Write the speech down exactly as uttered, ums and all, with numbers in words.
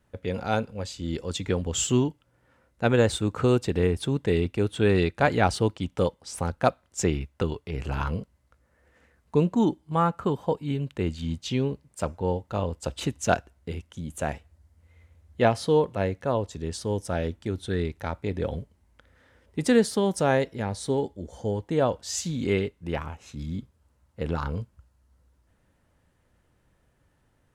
平安，我是欧志强牧师。咱要来思考一个主题，叫做“甲耶稣基督三甲坐道的人”。根據馬可福音第二章十五到十七節的記載，耶穌來到一個所在，叫做迦百農。在這個所在，耶穌有呼召四個掠魚的人。